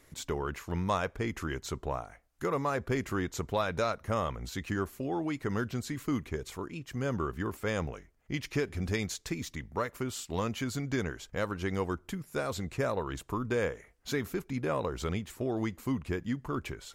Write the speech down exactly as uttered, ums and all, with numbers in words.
storage from My Patriot Supply. Go to my patriot supply dot com and secure four-week emergency food kits for each member of your family. Each kit contains tasty breakfasts, lunches, and dinners, averaging over two thousand calories per day. Save fifty dollars on each four-week food kit you purchase.